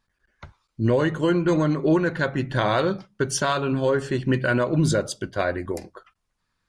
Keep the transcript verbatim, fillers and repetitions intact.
Neugründungen ohne Kapital bezahlen häufig mit einer Umsatzbeteiligung.